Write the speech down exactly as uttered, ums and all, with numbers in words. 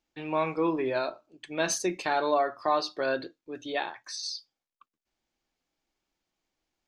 In Mongolia, domestic cattle are crossbred with yaks.